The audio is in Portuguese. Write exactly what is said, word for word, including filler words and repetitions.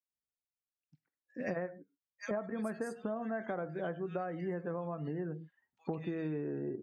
É, é abrir uma exceção, né, cara? Ajudar aí, reservar uma mesa, porque